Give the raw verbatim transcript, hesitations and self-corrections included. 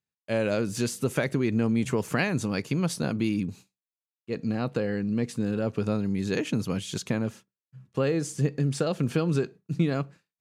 And I was just the fact that we had no mutual friends. I'm like, he must not be getting out there and mixing it up with other musicians much. Just kind of plays himself and films it, you know,